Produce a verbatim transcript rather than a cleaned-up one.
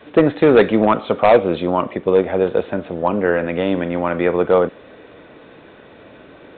Things too, like you want surprises. You want people to have a sense of wonder in the game, and you want to be able to go